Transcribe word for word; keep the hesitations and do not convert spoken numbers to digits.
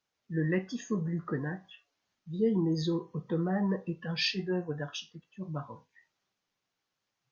Le Latifoglu Konak, vieille maison ottomane, est un chef-d'œuvre d'architecture baroque.